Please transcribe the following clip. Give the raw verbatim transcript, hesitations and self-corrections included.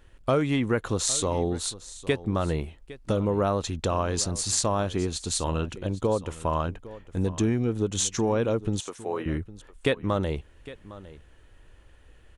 O ye reckless souls, get money, though morality dies and society is dishonored and God defied, and the doom of the destroyed opens before you. Get money.